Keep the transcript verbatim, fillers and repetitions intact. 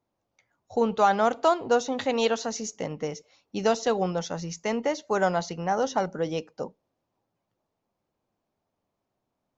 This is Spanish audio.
Junto a Norton, dos ingenieros asistentes y dos segundos asistentes fueron asignados al proyecto.